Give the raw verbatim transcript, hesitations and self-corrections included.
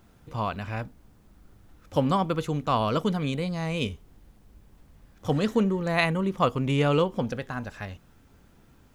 พอร์ตนะครับผมต้องเอาไปประชุมต่อแล้วคุณทำอย่างนี้ได้ไงผมให้คุณดูแล annual report คนเดียวแล้วผมจะไปตามจากใคร